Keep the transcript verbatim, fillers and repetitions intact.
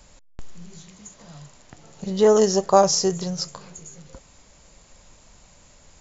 сделай заказ идринк